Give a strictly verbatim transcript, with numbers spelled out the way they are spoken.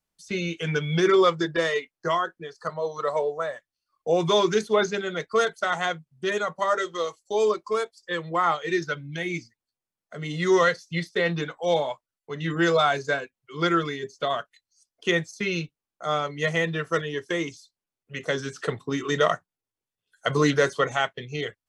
see in the middle of the day, darkness come over the whole land. Although this wasn't an eclipse, I have been a part of a full eclipse, and wow, it is amazing. I mean, you are you stand in awe when you realize that literally it's dark. Can't see um, your hand in front of your face because it's completely dark. I believe that's what happened here.